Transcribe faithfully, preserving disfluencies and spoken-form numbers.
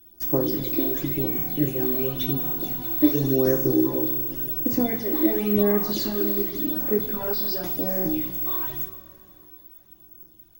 As far as educating people in a young age and making them aware of the world. It's hard to, I mean, there are just so many good causes out there.